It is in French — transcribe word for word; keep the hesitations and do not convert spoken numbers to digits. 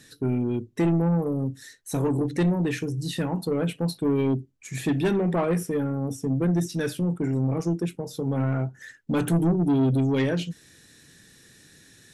Euh, tellement, euh, ça regroupe tellement des choses différentes. Ouais, je pense que tu fais bien de m'en parler. C'est un, c'est une bonne destination que je vais me rajouter, je pense, sur ma, ma to-do de, de voyage.